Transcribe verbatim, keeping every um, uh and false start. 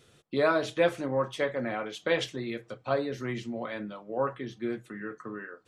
Yeah, it's definitely worth checking out, especially if the pay is reasonable and the work is good for your career.